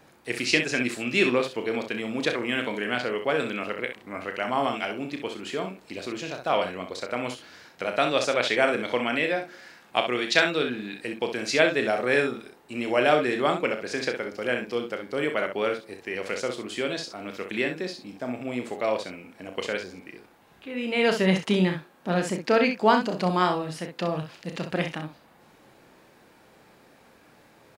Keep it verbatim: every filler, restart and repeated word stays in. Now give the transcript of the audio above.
eficientes en difundirlos, porque hemos tenido muchas reuniones con gremiales agropecuarios donde nos, re nos reclamaban algún tipo de solución y la solución ya estaba en el banco. O sea, estamos tratando de hacerla llegar de mejor manera, aprovechando el, el potencial de la red inigualable del banco, la presencia territorial en todo el territorio para poder este, ofrecer soluciones a nuestros clientes, y estamos muy enfocados en, en apoyar ese sentido. ¿Qué dinero se destina para el sector y cuánto ha tomado el sector de estos préstamos?